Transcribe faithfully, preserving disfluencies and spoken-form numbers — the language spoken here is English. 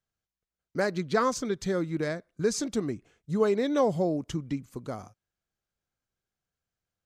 Magic Johnson to tell you that. Listen to me. You ain't in no hole too deep for God.